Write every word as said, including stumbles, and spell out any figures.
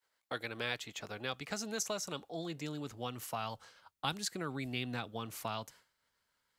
are going to match each other. Now, because in this lesson I'm only dealing with one file, I'm just going to rename that one file